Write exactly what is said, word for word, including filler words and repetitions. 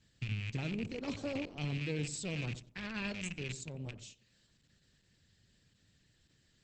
done with it all. Um, there's so much ads, there's so much